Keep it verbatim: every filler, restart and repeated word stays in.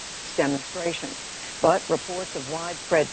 demonstrations, but reports of widespread